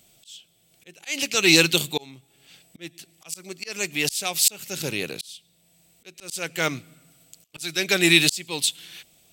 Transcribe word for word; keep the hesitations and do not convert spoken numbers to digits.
Het eintlik na die Here toe gekom met, as ek moet eerlik wees, selfsugtige redes. Dit as ek, um, as ek dink aan hierdie disciples,